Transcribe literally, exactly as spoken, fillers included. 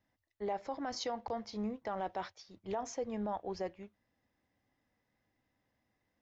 La formation continue dans la partie l'enseignement aux adultes.